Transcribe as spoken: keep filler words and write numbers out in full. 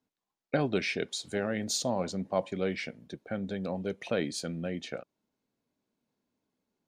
Elderships vary in size and population depending on their place in nature.